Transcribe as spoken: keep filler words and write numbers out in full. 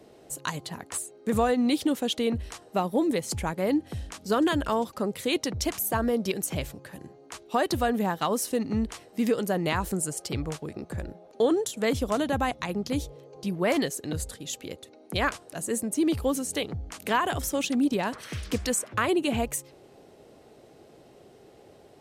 des Alltags. Wir wollen nicht nur verstehen, warum wir strugglen, sondern auch konkrete Tipps sammeln, die uns helfen können. Heute wollen wir herausfinden, wie wir unser Nervensystem beruhigen können und welche Rolle dabei eigentlich die Wellness-Industrie spielt. Ja, das ist ein ziemlich großes Ding. Gerade auf Social Media gibt es einige Hacks,